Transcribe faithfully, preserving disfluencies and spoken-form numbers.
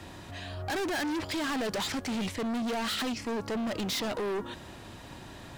أراد أن يبقي على تحفته الفنية حيث تم إنشاء